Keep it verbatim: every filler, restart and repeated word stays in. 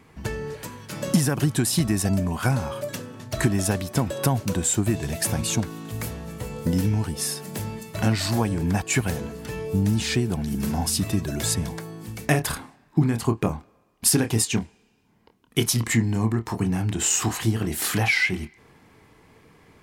Ils abritent aussi des animaux rares que les habitants tentent de sauver de l'extinction. L'île Maurice, un joyau naturel niché dans l'immensité de l'océan. Être ou n'être pas, c'est la question. Est-il plus noble pour une âme de souffrir les flèches et les